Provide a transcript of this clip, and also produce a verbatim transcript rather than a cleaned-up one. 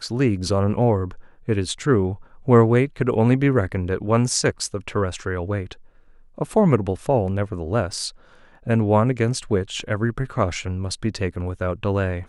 leagues on an orb, it is true, where weight could only be reckoned at one-sixth of terrestrial weight. A formidable fall, nevertheless, and one against which every precaution must be taken without delay.